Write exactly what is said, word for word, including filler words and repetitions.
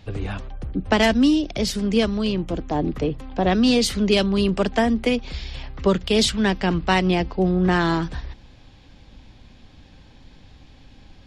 Día. Para mí es un día muy importante. Para mí es un día muy importante porque es una campaña con una